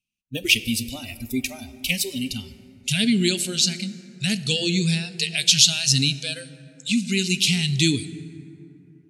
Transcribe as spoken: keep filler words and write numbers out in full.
Membership fees apply after free trial. Cancel anytime. Can I be real for a second? That goal you have to exercise and eat better, you really can do it.